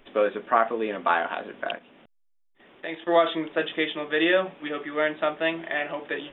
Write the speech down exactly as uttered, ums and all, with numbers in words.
dispose of properly in a biohazard bag. Thanks for watching this educational video. We hope you learned something and hope that you